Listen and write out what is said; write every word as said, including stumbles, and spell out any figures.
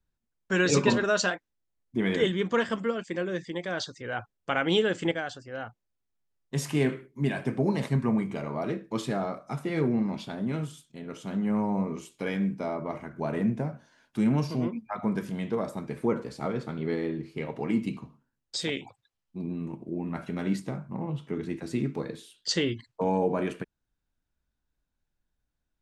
Pero Pero sí que es con... verdad, o sea, Dime, el dime. bien, por ejemplo, al final lo define cada sociedad. Para mí lo define cada sociedad. Es que, mira, te pongo un ejemplo muy claro, ¿vale? O sea, hace unos años, en los años treinta barra cuarenta, tuvimos un Ujú. acontecimiento bastante fuerte, ¿sabes? A nivel geopolítico. O sea, Sí, un, un nacionalista, ¿no? Creo que se dice así, pues, sí, o varios